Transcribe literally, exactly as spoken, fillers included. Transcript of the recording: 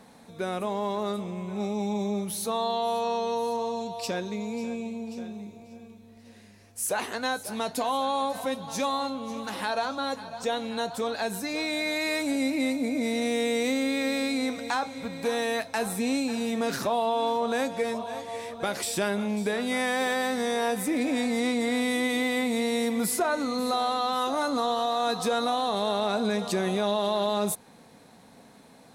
در آن موسی کلیم. صحنت مطاف جان، حرمت جنت العظیم. عبد عظیم خالق بخشنده عظیم. صلی علی جلالک یا